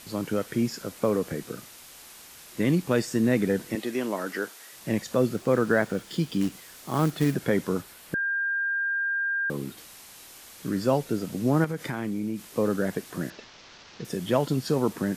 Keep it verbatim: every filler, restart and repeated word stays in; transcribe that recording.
onto a piece of photo paper. Then he placed the negative into the enlarger and exposed the photograph of Kiki onto the paper. The result is a one-of-a-kind unique photographic print. It's a gelatin silver print